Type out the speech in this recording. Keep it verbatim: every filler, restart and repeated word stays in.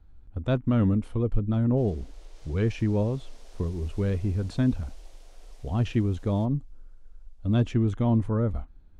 At that moment Philip had known all, where she was, for it was where he had sent her, why she was gone, and that she was gone forever.